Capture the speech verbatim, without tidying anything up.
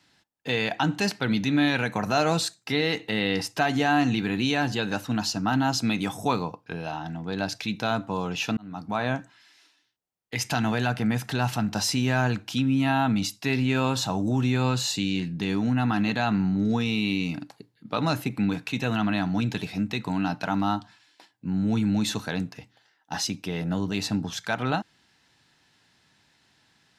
Eh, antes, permitidme recordaros que eh, está ya en librerías ya de hace unas semanas Mediojuego, la novela escrita por Seanan McGuire. Esta novela que mezcla fantasía, alquimia, misterios, augurios y de una manera muy... podemos decir que muy escrita de una manera muy inteligente con una trama muy muy sugerente. Así que no dudéis en buscarla.